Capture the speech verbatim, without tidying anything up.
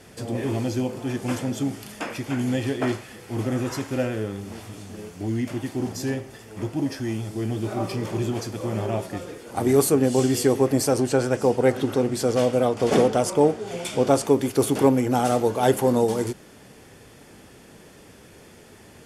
Se to jako zamezilo, protože koneckonců všichni víme, že i organizace, které bojují proti korupci, doporučují jako jedno z doporučení pořizovat si takové nahrávky. A vy osobne boli by ste ochotní sa zúčastniť takého projektu, ktorý by sa zaoberal touto otázkou, otázkou týchto súkromných nahrávok, iPhoneov?